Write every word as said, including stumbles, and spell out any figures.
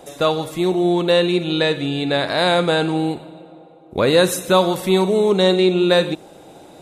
يستغفرون للذين آمنوا ويستغفرون للذين